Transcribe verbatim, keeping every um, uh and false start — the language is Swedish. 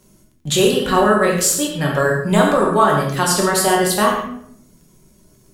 J D Power ranked Sleep Number number one in customer satisfaction.